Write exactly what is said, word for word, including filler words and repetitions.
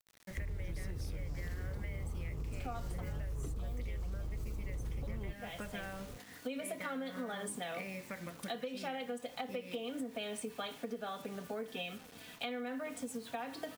Leave us a comment and let us know. A big shout out goes to Epic Games and Fantasy Flight for developing the board game. And remember to subscribe to the